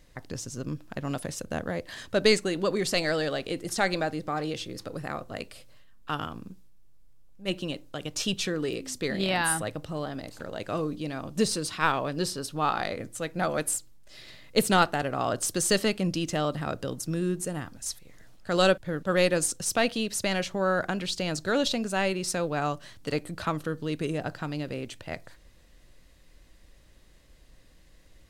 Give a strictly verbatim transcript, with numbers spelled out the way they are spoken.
practicism. I don't know if I said that right. But basically what we were saying earlier, like it, it's talking about these body issues, but without like um, making it like a teacherly experience, yeah. like a polemic or like, oh, you know, this is how and this is why. It's like, no, it's it's not that at all. It's specific and detailed how it builds moods and atmosphere. Carlota Pereyra's spiky Spanish horror understands girlish anxiety so well that it could comfortably be a coming-of-age pick.